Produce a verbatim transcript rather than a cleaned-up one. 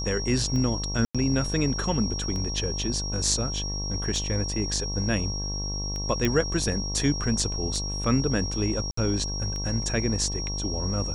There is not only nothing in common between the churches as such and Christianity except the name, but they represent two principles fundamentally opposed and antagonistic to one another.